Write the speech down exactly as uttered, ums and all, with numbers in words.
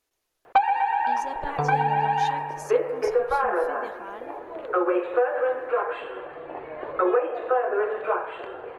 Ils appartiennent dans chaque circonscription fédérale